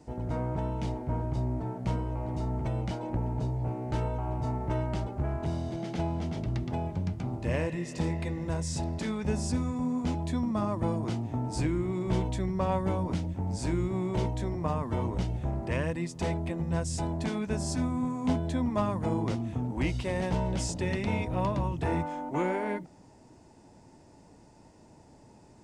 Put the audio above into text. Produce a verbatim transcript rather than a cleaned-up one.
Daddy's taking us to the zoo tomorrow, zoo tomorrow, zoo tomorrow. Daddy's taking us to the zoo tomorrow. We can stay all day. We're